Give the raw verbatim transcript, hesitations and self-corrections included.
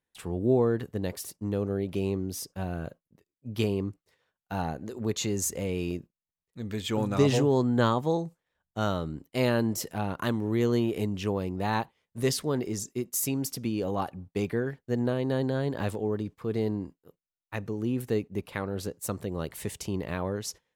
reward, the next Nonary Games uh, game, uh, which is a, a visual novel. Visual novel. Um, and uh, I'm really enjoying that. This one is, it seems to be a lot bigger than nine nine nine. I've already put in, I believe the, the counters at something like fifteen hours.